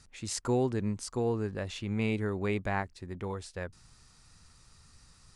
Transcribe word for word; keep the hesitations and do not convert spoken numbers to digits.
She scolded and scolded as she made her way back to the doorstep.